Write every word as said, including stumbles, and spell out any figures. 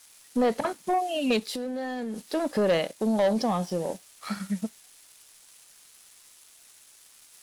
근데 땅콩이 주는 좀 그래. 뭔가 엄청 아쉬워.